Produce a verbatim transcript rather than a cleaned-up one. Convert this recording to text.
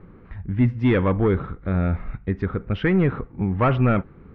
Везде, в обоих э, этих отношениях важно